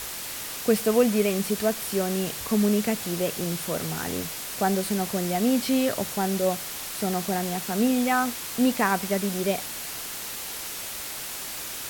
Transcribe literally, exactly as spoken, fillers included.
Questo vuol dire in situazioni comunicative informali, quando sono con gli amici o quando sono con la mia famiglia, mi capita di dire